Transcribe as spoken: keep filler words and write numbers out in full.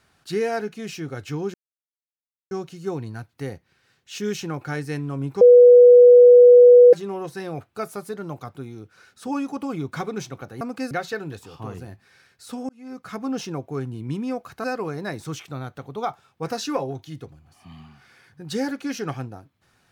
ジェイアール 九州が上場企業になって収支の改善の見込みの路線を復活させるのかという、そういうことを言う株主の方いらっしゃるんですよ、当然、はい、そういう株主の声に耳を傾けざるを得ない組織となったことが私は大きいと思います、うん、ジェイアール 九州の判断、